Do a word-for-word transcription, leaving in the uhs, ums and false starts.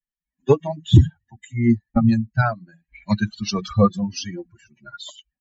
Dotąd, póki pamiętamy o tych, którzy odchodzą, żyją pośród nas.